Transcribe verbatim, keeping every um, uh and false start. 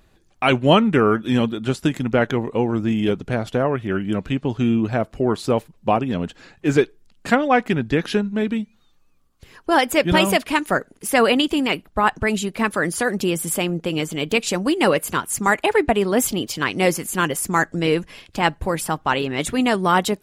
I wonder, you know, just thinking back over, over the uh, the past hour here, you know, people who have poor self-body image, is it kind of like an addiction, maybe? Well, it's a you place know? of comfort. So anything that brought, brings you comfort and certainty is the same thing as an addiction. We know it's not smart. Everybody listening tonight knows it's not a smart move to have poor self-body image. We know logic,